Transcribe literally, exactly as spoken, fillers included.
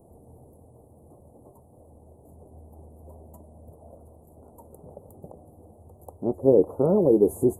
Okay, currently the system